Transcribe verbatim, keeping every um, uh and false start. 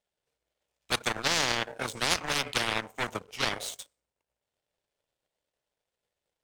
But the Lord is not laid down for the just,